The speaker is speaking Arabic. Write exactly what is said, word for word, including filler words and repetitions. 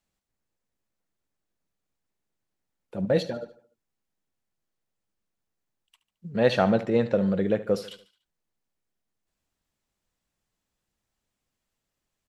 طب ماشي. ماشي، عملت ايه انت لما رجلك كسر؟